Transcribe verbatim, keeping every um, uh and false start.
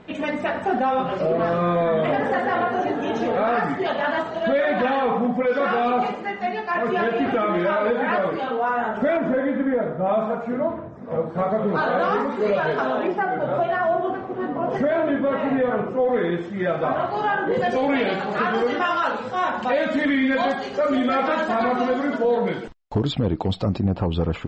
და დავაყენე. ეს სასამართლოს გიჩვენა. რაცია გადასწრება. თქვენ დაუფლება გას. ერთი დავი რა, ერთი დავი. თქვენ შეგიძლიათ გაასაჩირო საქართველოს ჩვენ ვიბაქრია რომ სწორი ესია და სწორია ეს ის ინტერესა მიმართეთ სამართლებრივ ფორმებს. გორის მერი კონსტანტინე თავზარაშვილი